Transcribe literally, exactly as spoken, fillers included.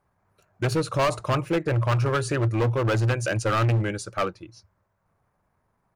This has caused conflict and controversy with local residents and surrounding municipalities.